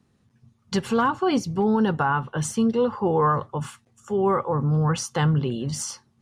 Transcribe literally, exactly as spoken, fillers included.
The flower is borne above a single whorl of four or more stem leaves.